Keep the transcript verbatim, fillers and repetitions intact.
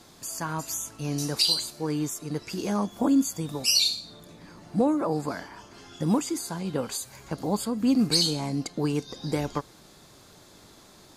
Subs in the first place in the P L points table. Moreover, the Merseysiders have also been brilliant with their performance.